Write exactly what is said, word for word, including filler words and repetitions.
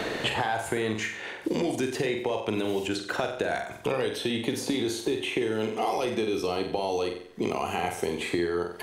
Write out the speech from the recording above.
half inch. We'll move the tape up and then we'll just cut that. All right, so you can see the stitch here, and all I did is eyeball like, you know, a half inch here.